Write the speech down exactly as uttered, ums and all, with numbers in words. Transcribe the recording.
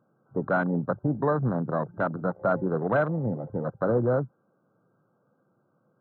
tocant impassibles mentre els caps d'estat i de govern i les seves parelles